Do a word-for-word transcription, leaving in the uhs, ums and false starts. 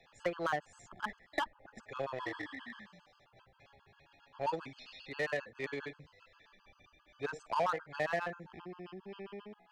Say less. Go. Holy shit, dude. This arc, man.